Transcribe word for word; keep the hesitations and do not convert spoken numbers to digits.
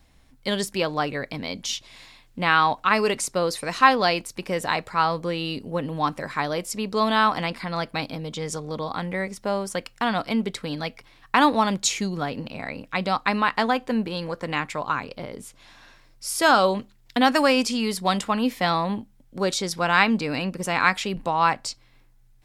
It'll just be a lighter image. Now, I would expose for the highlights because I probably wouldn't want their highlights to be blown out, and I kind of like my images a little underexposed. Like, I don't know, in between. Like, I don't want them too light and airy. I don't. I might. I like them being what the natural eye is. So, another way to use one twenty film, which is what I'm doing, because I actually bought